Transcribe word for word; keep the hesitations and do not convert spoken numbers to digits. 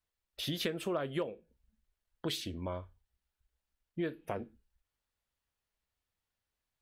提前出来用不行吗？因为反